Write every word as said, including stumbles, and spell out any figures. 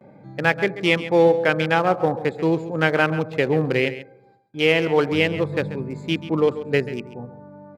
En aquel tiempo caminaba con Jesús una gran muchedumbre, y él, volviéndose a sus discípulos, les dijo: